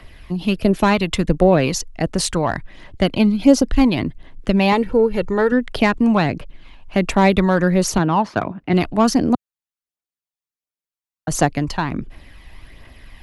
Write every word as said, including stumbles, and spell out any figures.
He confided to the boys at the store that, in his opinion, the man who had murdered Captain Wegg had tried to murder his son also, and it wasn't a second time.